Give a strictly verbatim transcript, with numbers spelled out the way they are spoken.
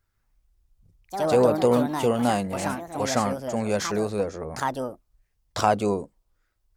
结果都是就是那一年，我上中学十六岁的时候，他就他就